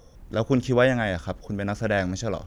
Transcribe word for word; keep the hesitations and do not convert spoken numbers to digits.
แล้วคุณคิดว่ายังไงอะครับคุณเป็นนักแสดงไม่ใช่หรอ